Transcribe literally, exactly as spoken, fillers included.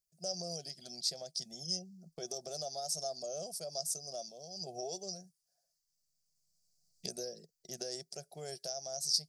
na mão ali, que ele não tinha maquininha. Foi dobrando a massa na mão, foi amassando na mão, no rolo, né? E daí, e daí pra cortar a massa tinha